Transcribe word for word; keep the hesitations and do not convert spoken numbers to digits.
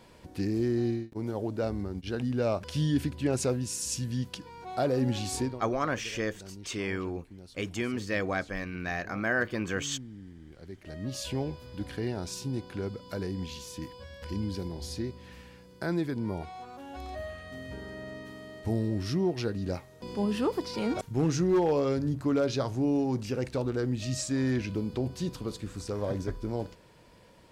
Honneur aux dames, Jalila, qui effectue un service civique à la M J C. I want to shift to a doomsday weapon that Americans are... Avec la mission de créer un ciné-club à la M J C et nous annoncer un événement. Bonjour Jalila. Bonjour James. Bonjour euh, Nicolas Gervaux, directeur de la M J C. Je donne ton titre parce qu'il faut savoir exactement.